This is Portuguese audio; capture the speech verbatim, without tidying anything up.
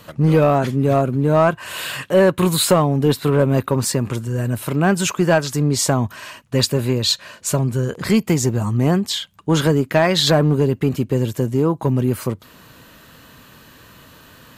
Melhor, melhor, melhor. A produção deste programa é, como sempre, de Ana Fernandes. Os cuidados de emissão desta vez são de Rita Isabel Mendes. Os radicais, Jaime Nogueira Pinto e Pedro Tadeu, com Maria Flor